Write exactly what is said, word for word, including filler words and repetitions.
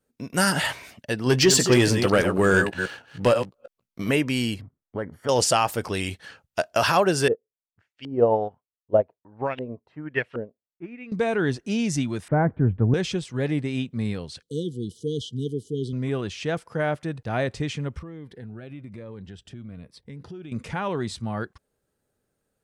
not logistically isn't the right word, but maybe like philosophically, uh, how does it feel like running two different? Eating better is easy with Factor's delicious, ready-to-eat meals. Every fresh, never-frozen meal is chef-crafted, dietitian-approved, and ready to go in just two minutes, including Calorie Smart.